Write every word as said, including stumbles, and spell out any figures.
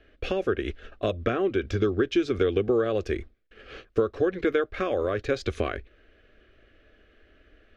poverty abounded to the riches of their liberality. For according to their power I testify,